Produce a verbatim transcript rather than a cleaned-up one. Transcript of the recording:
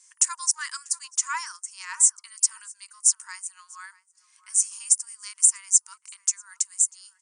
"Trouble's my own sweet child?" he asked, in a tone of mingled surprise and alarm, as he hastily laid aside his book and drew her to his knee.